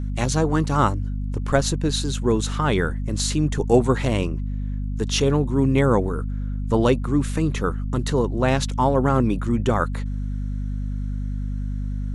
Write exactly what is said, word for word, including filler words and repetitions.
As I went on, the precipices rose higher and seemed to overhang. The channel grew narrower, the light grew fainter, until at last all around me grew dark.